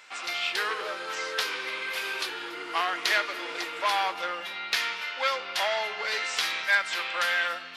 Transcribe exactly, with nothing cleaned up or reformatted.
Assurance, our Heavenly Father will always answer prayer.